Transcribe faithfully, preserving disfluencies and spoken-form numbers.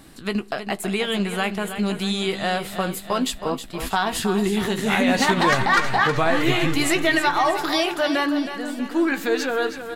Wenn du äh, als Lehrerin gesagt hast, nur die äh, von SpongeBob, die Fahrschullehrerin. Ja, ja, stimmt, ja. Wobei, die sich dann immer aufregt und dann, das ist ein Kugelfisch oder so.